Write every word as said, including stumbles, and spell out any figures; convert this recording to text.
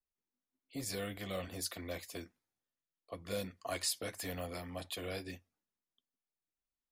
He's regular and he's connected, but then I expect you know that much already.